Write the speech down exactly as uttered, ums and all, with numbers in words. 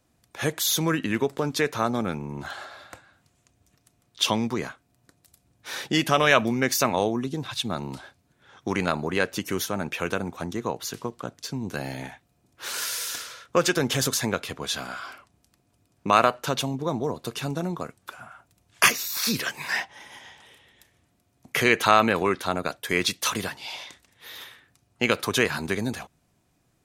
백스물일곱 번째 단어는 정부야. 이 단어야 문맥상 어울리긴 하지만 우리나 모리아티 교수와는 별다른 관계가 없을 것 같은데. 어쨌든 계속 생각해보자. 마라타 정부가 뭘 어떻게 한다는 걸까? 아, 이런. 그 다음에 올 단어가 돼지털이라니. 이거 도저히 안 되겠는데.